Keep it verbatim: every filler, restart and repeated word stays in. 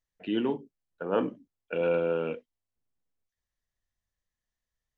كيلو. تمام. آه